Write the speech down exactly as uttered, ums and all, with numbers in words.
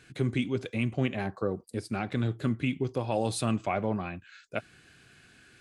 compete with the Aimpoint Acro. It's not going to compete with the Holosun five oh nine. That